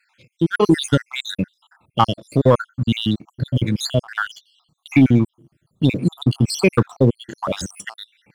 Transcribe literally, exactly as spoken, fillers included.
clearly there's a reason uh, for the Republican senators to you know, even consider pulling their president.